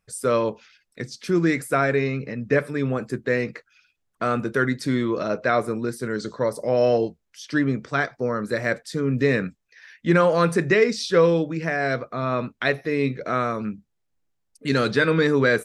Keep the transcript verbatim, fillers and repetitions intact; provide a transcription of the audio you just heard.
So it's truly exciting, and definitely want to thank um, the thirty-two thousand listeners across all streaming platforms that have tuned in. You know, on today's show, we have, um, I think, um, you know, a gentleman who has